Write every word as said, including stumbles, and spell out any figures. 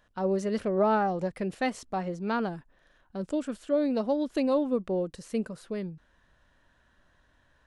I was a little riled, I confess, by his manner, and thought of throwing the whole thing overboard to sink or swim.